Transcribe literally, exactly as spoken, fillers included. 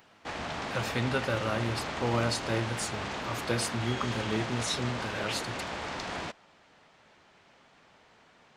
Erfinder der Reihe ist Boaz Davidson, auf dessen Jugenderlebnissen der erste